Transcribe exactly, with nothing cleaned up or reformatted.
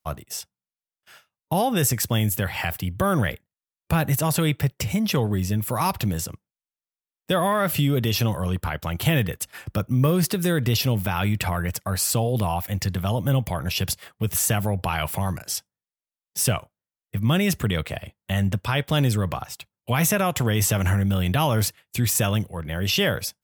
qualities. All this explains their hefty burn rate, but it's also a potential reason for optimism. There are a few additional early pipeline candidates, but most of their additional value targets are sold off into developmental partnerships with several biopharmas. So, if money is pretty okay and the pipeline is robust, why set out to raise seven hundred million dollars through selling ordinary shares?